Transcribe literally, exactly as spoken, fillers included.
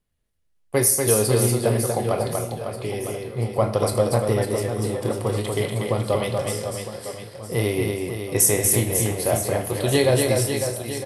Pues yo eso sí también lo comparto, porque en cuanto a las cosas materiales, yo te lo puedo decir que en cuanto a metas, eh, es el cine. O sea, por ejemplo, tú llegas,